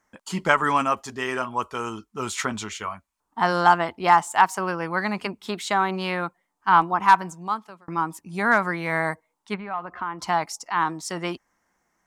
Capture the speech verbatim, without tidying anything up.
keep everyone up to date on what those those trends are showing. I love it. Yes, absolutely. We're going to keep showing you um, what happens month over month, year over year, give you all the context um, so that